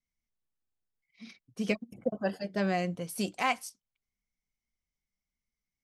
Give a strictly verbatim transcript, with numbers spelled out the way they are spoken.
Ti capisco perfettamente, sì, eh, c